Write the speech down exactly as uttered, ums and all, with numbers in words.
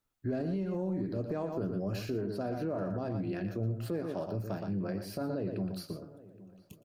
元印欧语的标准模式在日耳曼语言中最好的反应为三类动词。